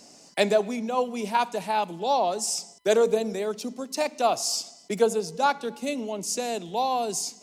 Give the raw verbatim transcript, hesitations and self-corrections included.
And that we know we have to have laws that are then there to protect us. Because as Doctor King once said, laws